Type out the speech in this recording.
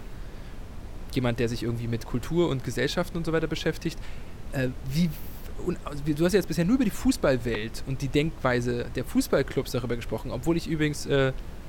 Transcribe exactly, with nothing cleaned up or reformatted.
jemand, der sich irgendwie mit Kultur und Gesellschaften und so weiter beschäftigt. Äh, wie, und, also, du hast ja jetzt bisher nur über die Fußballwelt und die Denkweise der Fußballclubs darüber gesprochen, obwohl ich übrigens äh,